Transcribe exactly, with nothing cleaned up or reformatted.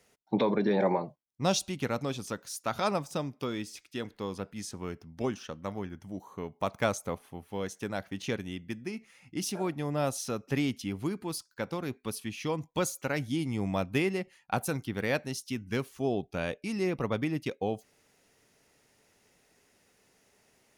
Добрый день, Роман. Наш спикер относится к стахановцам, то есть к тем, кто записывает больше одного или двух подкастов в стенах вечерней беды. И сегодня у нас третий выпуск, который посвящен построению модели оценки вероятности дефолта или probability of